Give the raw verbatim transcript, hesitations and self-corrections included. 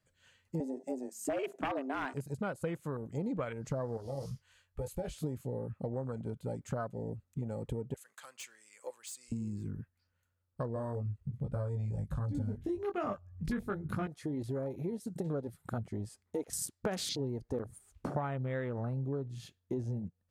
Is it is it safe? Probably not. It's, it's not safe for anybody to travel alone, but especially for a woman to like travel, you know, to a different country, overseas, or alone without any like contact. Dude, the thing about different countries, right? Here's the thing about different countries, especially if their primary language isn't